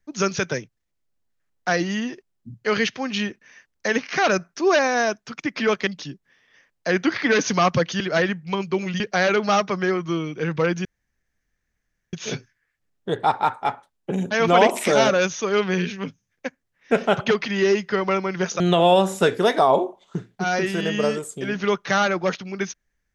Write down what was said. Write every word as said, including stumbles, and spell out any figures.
Quantos anos você tem? Aí eu respondi. Aí ele, cara, tu é. Tu que te criou a Kaneki. Aí tu que criou esse mapa aqui. Aí ele mandou um livro. Aí era um mapa meio do Everybody Did. Aí eu falei, Nossa, cara, sou eu mesmo. Porque eu criei comemorando meu aniversário. nossa, que legal. Você lembrar Aí assim. ele virou, cara, eu gosto muito desse